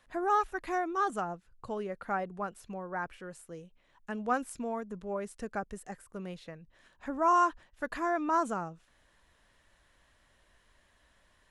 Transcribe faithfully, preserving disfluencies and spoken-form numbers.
"Hurrah for Karamazov!" Kolya cried once more rapturously, and once more the boys took up his exclamation, "Hurrah for Karamazov!"